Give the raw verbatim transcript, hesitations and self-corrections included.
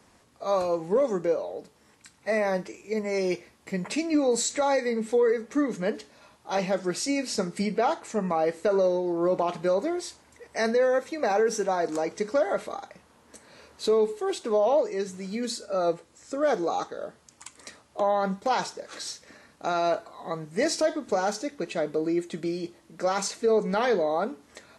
of rover build, and in a continual striving for improvement, I have received some feedback from my fellow robot builders, and there are a few matters that I'd like to clarify. So first of all is the use of thread locker on plastics. Uh, on this type of plastic, which I believe to be glass-filled nylon,